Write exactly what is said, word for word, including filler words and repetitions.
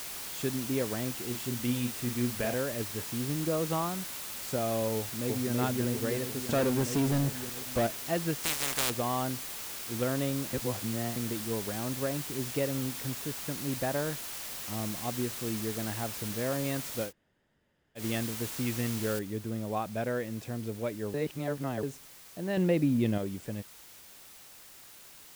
shouldn't be a rank. It should be to do better as the season goes on. So maybe you're not doing great at the start of the season, but as the season goes on, learning that your round rank is getting consistently better. Um, obviously, you're going to have some variance, but at the end of the season, you're you're doing a lot better in terms of what you're taking every night. And then maybe, you know, you finish